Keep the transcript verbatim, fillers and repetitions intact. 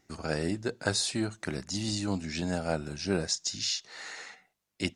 Wrede assure que la division du général Jellastich est